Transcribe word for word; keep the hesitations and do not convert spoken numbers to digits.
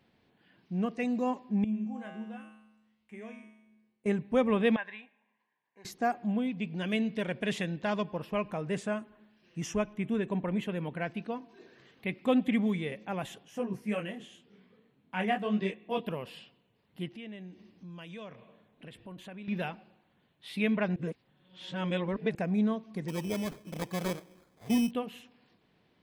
No tengo ninguna duda que hoy el pueblo de Madrid está muy dignamente representado por su alcaldesa y su actitud de compromiso democrático, que contribuye a las soluciones allá donde otros que tienen mayor responsabilidad siembran el camino que deberíamos recorrer juntos